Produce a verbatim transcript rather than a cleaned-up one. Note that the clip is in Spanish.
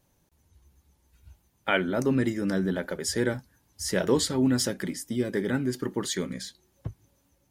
Al lado meridional de la cabecera se adosa una sacristía de grandes proporciones.